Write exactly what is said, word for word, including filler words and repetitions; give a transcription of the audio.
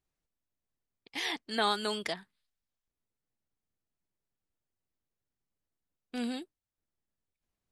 No, nunca. Ujú.